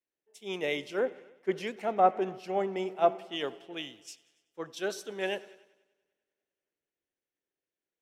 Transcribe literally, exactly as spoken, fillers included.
teenager, could you come up and join me up here, please, for just a minute?